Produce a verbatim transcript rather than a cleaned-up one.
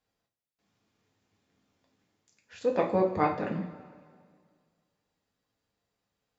что такое паттерн